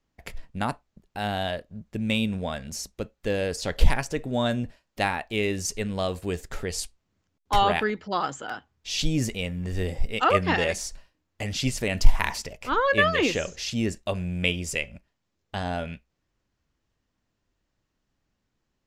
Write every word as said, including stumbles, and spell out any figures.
not uh, the main ones, but the sarcastic one that is in love with Chris Pratt. Aubrey Plaza. She's in the in okay. this, and she's fantastic oh, in nice. the show. She is amazing. Um,